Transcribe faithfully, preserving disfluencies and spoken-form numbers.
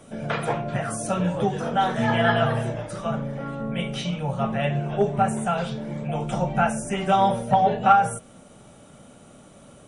Personne d'autre n'a rien à foutre, mais qui nous rappelle au passage notre passé d'enfant passe.